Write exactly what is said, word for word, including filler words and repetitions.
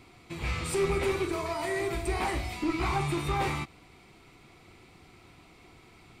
See what you do every day. You lost your friend.